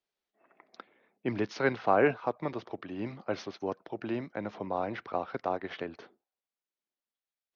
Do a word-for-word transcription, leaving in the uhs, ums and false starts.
Im letzteren Fall hat man das Problem als das Wortproblem einer formalen Sprache dargestellt.